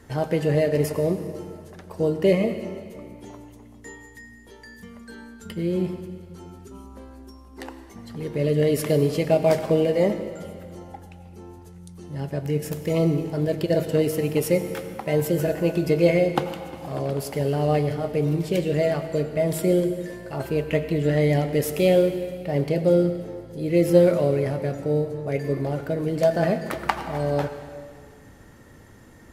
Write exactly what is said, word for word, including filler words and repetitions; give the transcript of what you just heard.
यहाँ पे जो है अगर इसको हम खोलते हैं कि चलिए पहले जो है इसका नीचे का पार्ट खोल लेते हैं। यहाँ पे आप देख सकते हैं अंदर की तरफ जो है इस तरीके से पेंसिल्स रखने की जगह है, और उसके अलावा यहाँ पे नीचे जो है आपको एक पेंसिल, काफ़ी अट्रैक्टिव जो है यहाँ पे स्केल, टाइम टेबल, इरेज़र, और यहाँ पे आपको वाइट बोर्ड मार्कर मिल जाता है। और